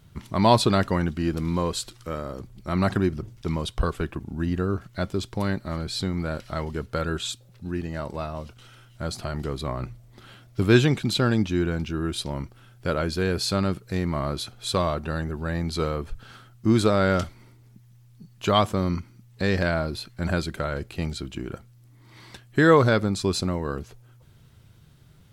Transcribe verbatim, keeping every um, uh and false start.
I'm also not going to be the most, uh, I'm not going to be the, the most perfect reader at this point. I assume that I will get better reading out loud as time goes on. The vision concerning Judah and Jerusalem that Isaiah son of Amoz saw during the reigns of Uzziah, Jotham, Ahaz, and Hezekiah, kings of Judah. Hear, O heavens, listen, O earth.